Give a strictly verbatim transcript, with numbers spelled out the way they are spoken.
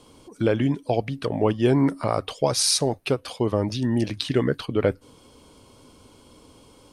La Lune orbite en moyenne à trois cent quatre-vingt-dix mille kilomètres de la Terre.